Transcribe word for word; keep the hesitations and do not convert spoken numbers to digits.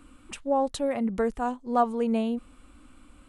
Walter and Bertha, lovely name.